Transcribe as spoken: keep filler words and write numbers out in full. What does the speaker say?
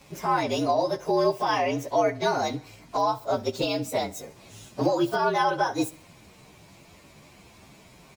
timing, all the coil firings are done off of the cam sensor. And what we found out about this